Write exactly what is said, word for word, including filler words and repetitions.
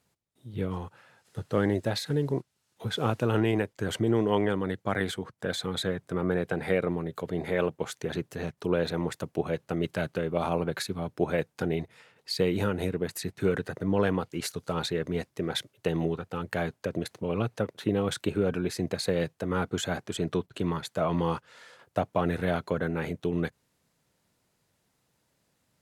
Joo. No toi niin tässä niin kuin voisi ajatella niin, että jos minun ongelmani parisuhteessa on se, että mä menetän hermoni kovin helposti ja sitten se tulee semmoista puhetta, mitätöivää, halveksivaa puhetta, niin se ei ihan hirveästi sit hyödytä, että me molemmat istutaan siihen miettimässä, miten muutetaan käyttäytymistä. Voi olla, että siinä olisikin hyödyllisintä se, että mä pysähtyisin tutkimaan sitä omaa tapaani reagoida näihin tunne